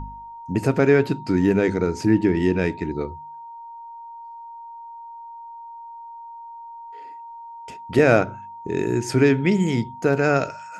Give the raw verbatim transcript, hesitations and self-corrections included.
ネタバレはちょっと言えないから、それ以上言えないけれど。じゃあ、えーそれ見に行ったら、